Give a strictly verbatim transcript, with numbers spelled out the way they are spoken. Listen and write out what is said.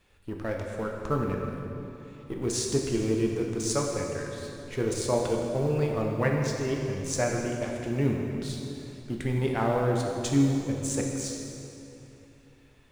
He occupied the fort permanently. It was stipulated that the Southlanders should assault it only on Wednesday and Saturday afternoons, between the hours of two and six.